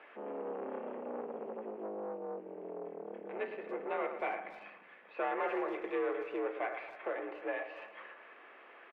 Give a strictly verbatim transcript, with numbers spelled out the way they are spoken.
And this is with no effects. So I imagine what you could do with a few effects put into this.